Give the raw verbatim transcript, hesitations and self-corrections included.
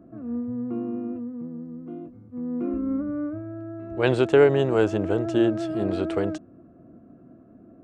When the theremin was invented in the twentieth